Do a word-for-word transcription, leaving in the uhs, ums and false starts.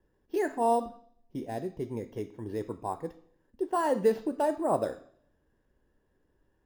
Here, Hob, he added, taking a cake from his apron pocket, divide this with thy brother.